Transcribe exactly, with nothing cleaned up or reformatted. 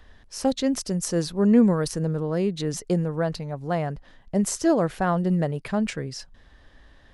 Such instances were numerous in the Middle Ages in the renting of land, and still are found in many countries.